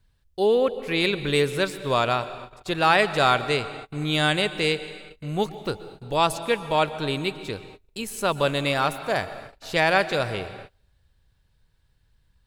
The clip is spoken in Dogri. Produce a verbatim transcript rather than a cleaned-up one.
ओह् ट्रेल ब्लेज़र्स द्वारा चलाए जा'रदे ञ्याणें ते मुख्त बास्केटबॉल क्लिनिक च हिस्सा बनने आस्तै शैह्‌रा च हे।